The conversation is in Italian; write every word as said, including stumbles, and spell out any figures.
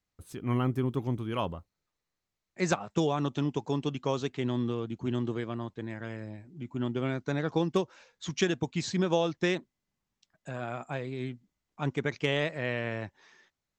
Non hanno tenuto conto di roba. Esatto, hanno tenuto conto di cose che non, di cui non dovevano tenere, di cui non dovevano tenere conto. Succede pochissime volte, eh, anche perché eh,